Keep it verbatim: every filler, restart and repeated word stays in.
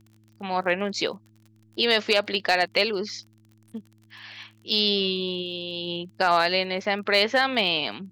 como renuncio. Y me fui a aplicar a Telus. Y cabal, en esa empresa me,